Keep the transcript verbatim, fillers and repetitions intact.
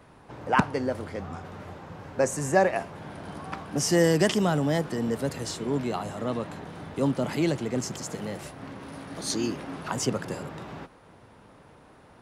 العبد لله في الخدمه. بس الزرقاء. بس جات لي معلومات ان فتحي السروجي هيهربك يوم ترحيلك لجلسه استئناف. بسيط. هنسيبك تهرب.